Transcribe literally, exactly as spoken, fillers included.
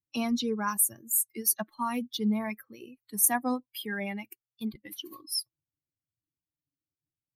angirasas is applied generically to several puranic individuals.